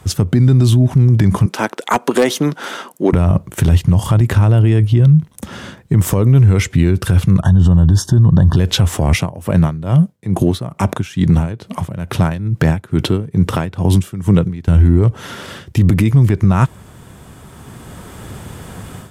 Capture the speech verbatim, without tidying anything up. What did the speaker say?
das Verbindende suchen, den Kontakt abbrechen oder vielleicht noch radikaler reagieren? Im folgenden Hörspiel treffen eine Journalistin und ein Gletscherforscher aufeinander in großer Abgeschiedenheit auf einer kleinen Berghütte in dreitausendfünfhundert Meter Höhe. Die Begegnung wird nach